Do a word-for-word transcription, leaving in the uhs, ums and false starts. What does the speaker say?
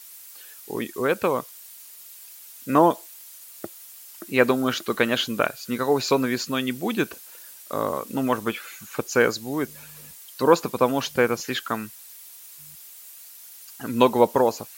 у, у этого. Но я думаю, что, конечно, да, если никакого сезона весной не будет, э, ну, может быть, эф си эс будет, просто потому что это слишком много вопросов.